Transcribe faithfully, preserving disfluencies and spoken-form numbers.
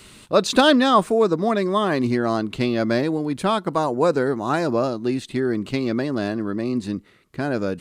Well, it's time now for the Morning Line here on K M A. When we talk about weather, Iowa, at least here in K M A land, remains in kind of a